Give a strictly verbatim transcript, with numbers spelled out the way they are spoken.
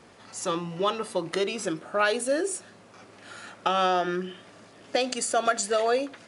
some wonderful goodies and prizes. Um, thank you so much, Zoe.